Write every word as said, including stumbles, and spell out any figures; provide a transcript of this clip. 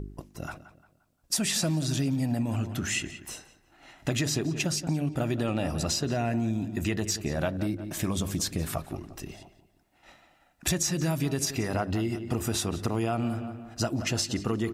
Otta. Což samozřejmě nemohl tušit. Takže se účastnil pravidelného zasedání vědecké rady filozofické fakulty. Předseda vědecké rady, profesor Trojan, za účasti proděkana